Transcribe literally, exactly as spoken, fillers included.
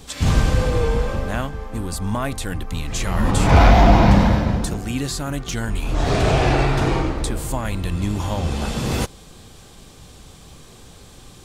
Now, it was my turn to be in charge. To lead us on a journey. To find a new home.